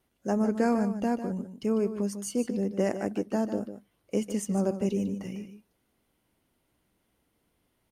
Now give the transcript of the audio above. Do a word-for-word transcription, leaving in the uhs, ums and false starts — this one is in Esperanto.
La morgaŭan tagon tiuj postsignoj de agitado estis malaperintaj.